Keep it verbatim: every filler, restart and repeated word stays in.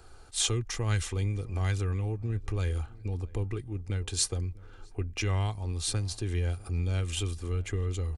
so trifling that neither an ordinary player nor the public would notice them, would jar on the sensitive ear and nerves of the virtuoso.